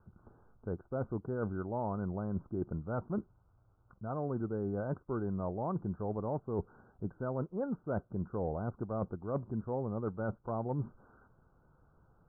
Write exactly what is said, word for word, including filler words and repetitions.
Take special care of your lawn and landscape investment. Not only do they uh, expert in uh, lawn control, but also excel in insect control. Ask about the grub control and other best problems